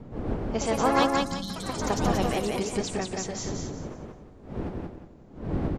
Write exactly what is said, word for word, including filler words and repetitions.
It says unlikely does not have any business premises.